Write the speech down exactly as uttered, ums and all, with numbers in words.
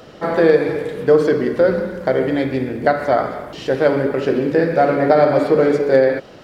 Parte deosebită, care vine din viața și a unui președinte, dar în egală măsură este